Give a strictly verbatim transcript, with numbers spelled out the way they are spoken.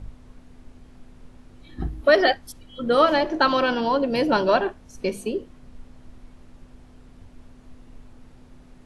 Pois é, tu mudou, né? Tu tá morando onde mesmo agora? Esqueci.